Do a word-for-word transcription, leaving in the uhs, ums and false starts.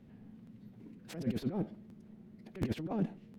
Friends, they're gifts of God. They're gifts from God.